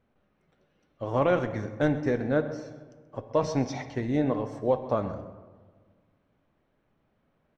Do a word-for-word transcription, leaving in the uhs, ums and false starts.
Ɣriɣ deg Internet aṭas n teḥkayin ɣef waṭṭan-a.